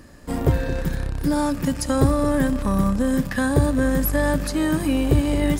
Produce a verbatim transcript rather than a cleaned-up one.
Lock the door and pull the covers up to here.